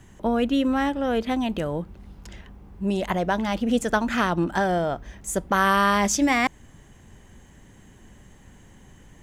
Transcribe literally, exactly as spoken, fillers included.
โอ้ยดีมากเลยถ้างั้นเดี๋ยวมีอะไรบ้างนะที่พี่จะต้องทำเออสปาใช่ไหม